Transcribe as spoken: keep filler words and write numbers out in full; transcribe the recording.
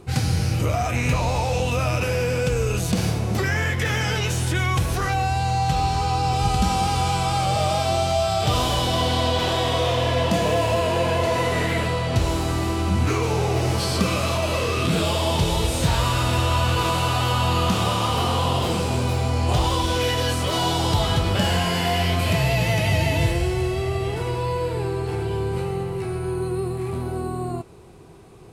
And all that is begins to fry. No sound, no sound, only the slow one banging.